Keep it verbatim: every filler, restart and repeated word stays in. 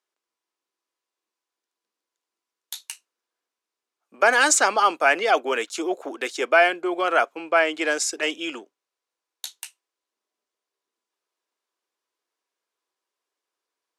Bana an samu amfani a gonaki uku da ke bayan dogon rafin bayan gidan su Ɗan'ilo.